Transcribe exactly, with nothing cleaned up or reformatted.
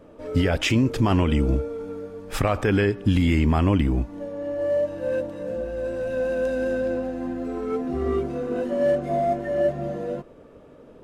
Iacint Manoliu, fratele Liei Manoliu.